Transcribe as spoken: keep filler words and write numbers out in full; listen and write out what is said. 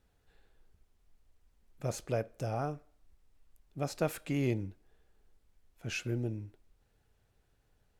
Was bleibt da? Was darf gehen, verschwimmen?